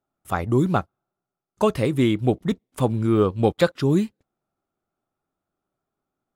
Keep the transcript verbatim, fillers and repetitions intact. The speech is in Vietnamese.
phải đối mặt, có thể vì mục đích phòng ngừa một rắc rối.